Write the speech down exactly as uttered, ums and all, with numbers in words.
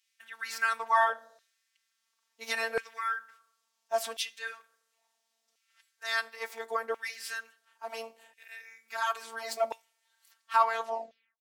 You reason on the word. You get into the word. That's what you do. And if you're going to reason, I mean, God is reasonable. However,